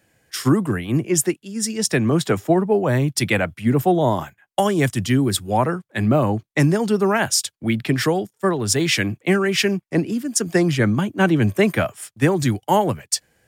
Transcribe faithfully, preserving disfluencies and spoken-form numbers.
TruGreen is the easiest and most affordable way to get a beautiful lawn. All you have to do is water and mow, and they'll do the rest. Weed control, fertilization, aeration, and even some things you might not even think of. They'll do all of it.